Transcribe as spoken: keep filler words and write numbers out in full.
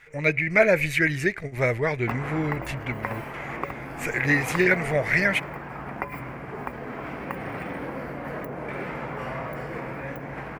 on a du mal à visualiser qu'on va avoir de nouveaux types de boulots. Les I A ne vont rien.